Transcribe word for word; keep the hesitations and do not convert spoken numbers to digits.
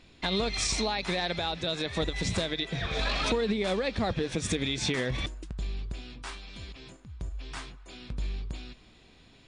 And looks like that about does it for the festivity, for the uh, red carpet festivities here.